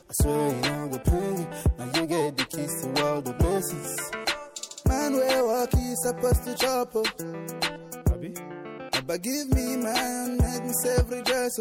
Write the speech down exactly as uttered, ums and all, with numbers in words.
I swear you don't get plenty. Now you get the keys to all the blessings. Man, where walk you supposed to chop up? But give me my own, make me every dress.